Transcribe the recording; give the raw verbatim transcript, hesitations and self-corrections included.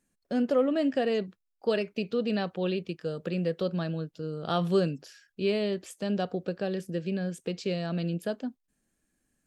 într-o lume în care corectitudinea politică prinde tot mai mult avânt, e stand-up-ul pe cale să devină specie amenințată?